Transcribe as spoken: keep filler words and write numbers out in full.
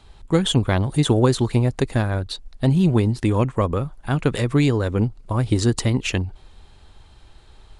Grossengrannel is always looking at the cards, and he wins the odd rubber out of every eleven by his attention.